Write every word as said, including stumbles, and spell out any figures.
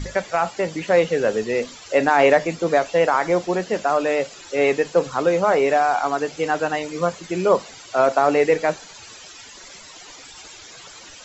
একটা ট্রাস্টের বিষয় এসে যাবে যে এ, না এরা কিন্তু ব্যবসা এর আগেও করেছে, তাহলে এ, এদের তো ভালোই হয়, এরা আমাদের চেনা জানা ইউনিভার্সিটির লোক, আহ, তাহলে এদের কাছ